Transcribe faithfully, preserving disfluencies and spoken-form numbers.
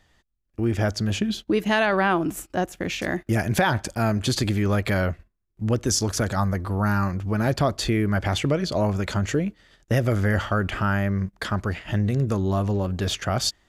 we've had some issues. We've had our rounds, that's for sure. Yeah. In fact, um, just to give you like a, what this looks like on the ground, when I talk to my pastor buddies all over the country, they have a very hard time comprehending the level of distrust